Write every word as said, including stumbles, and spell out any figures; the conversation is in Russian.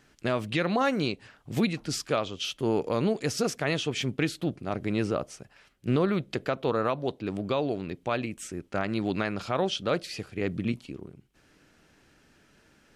в Германии выйдет и скажет, что, ну, СС, конечно, в общем, преступная организация, но люди-то, которые работали в уголовной полиции, то они, вот, наверное, хорошие, давайте всех реабилитируем.